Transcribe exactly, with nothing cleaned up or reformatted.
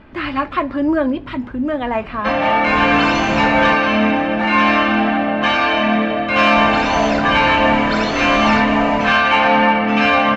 ตายแล้วพันธุ์พื้นเมืองนี่พันธุ์พื้นเมืองอะไรคะ